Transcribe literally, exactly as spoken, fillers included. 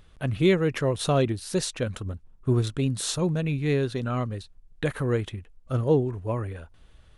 And here at your side is this gentleman, who has been so many years in armies, decorated, an old warrior.